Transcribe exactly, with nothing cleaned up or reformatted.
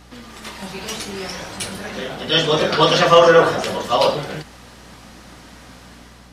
Entonces, votos a favor del objeto, por favor.